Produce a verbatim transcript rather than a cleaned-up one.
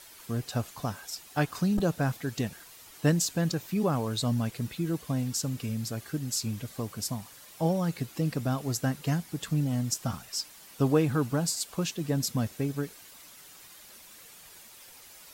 for a tough class. I cleaned up after dinner, then spent a few hours on my computer playing some games I couldn't seem to focus on. All I could think about was that gap between Anne's thighs, the way her breasts pushed against my favorite